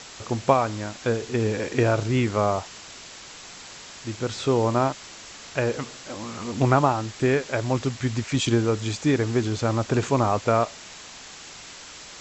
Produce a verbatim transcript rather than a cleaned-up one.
compagna e, e, e arriva di persona, è, un, un amante è molto più difficile da gestire, invece se è una telefonata